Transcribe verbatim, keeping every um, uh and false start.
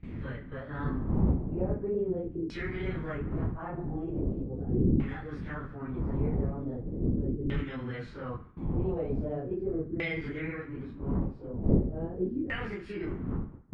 But, but, um, we are pretty, like, conservative, like, I don't believe in people dying. Not those Californians, I hear they're on the, like, the no-no list, so. Anyways, uh, these are friends, and they're here with me this morning, so, uh, in two thousand two,